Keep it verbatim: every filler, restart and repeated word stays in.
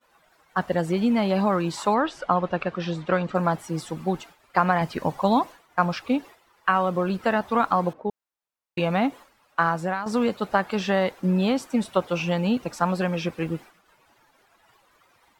A teraz jediné jeho resource, alebo tak akože zdroj informácií sú buď kamaráti okolo, kamošky, alebo literatúra, alebo kultúrieme. A zrazu je to také, že nie je s tým stotožnený, tak samozrejme, že prídu